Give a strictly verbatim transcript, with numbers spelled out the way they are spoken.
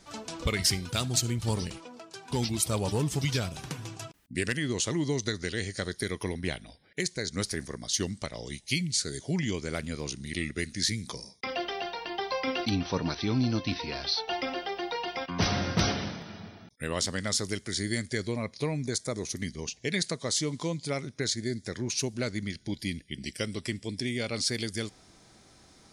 Presentamos el informe con Gustavo Adolfo Villar. Bienvenidos, saludos desde el eje cafetero colombiano. Esta es nuestra información para hoy, quince de julio del año dos mil veinticinco. Información y noticias. Nuevas amenazas del presidente Donald Trump de Estados Unidos, en esta ocasión contra el presidente ruso Vladimir Putin, indicando que impondría aranceles de